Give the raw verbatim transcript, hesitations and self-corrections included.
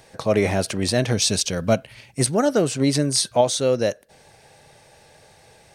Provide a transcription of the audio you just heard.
Claudia has to resent her sister. But is one of those reasons also that